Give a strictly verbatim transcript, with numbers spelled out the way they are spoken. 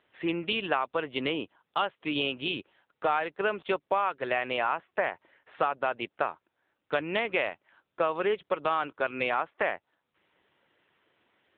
सिंडी लापर जनेही हस्तियें गी कार्यक्रम च भाग लैने आस्तै साद्दा दित्ता, कन्नै गै कवरेज प्रदान करने आस्तै